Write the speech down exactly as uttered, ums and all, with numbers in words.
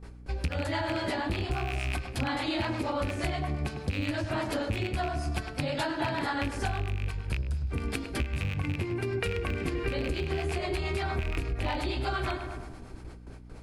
Rodeado de amigos, María José y los pastorcitos que cantan al sol. Bendito ese niño que allí conoce.